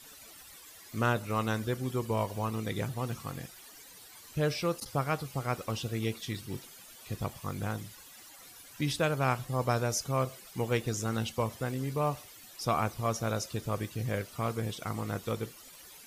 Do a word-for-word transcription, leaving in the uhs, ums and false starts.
مد راننده بود و باغبان و نگهبان خانه. هرشوتس فقط و فقط عاشق یک چیز بود، کتاب خواندن. بیشتر وقتها بعد از کار، موقعی که زنش بافتنی می‌بافت، ساعتها سر از کتابی که هرکار بهش امانت داده